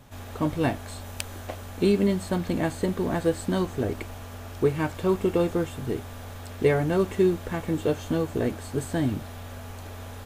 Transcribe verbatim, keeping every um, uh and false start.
complex. Even in something as simple as a snowflake, we have total diversity. There are no two patterns of snowflakes the same.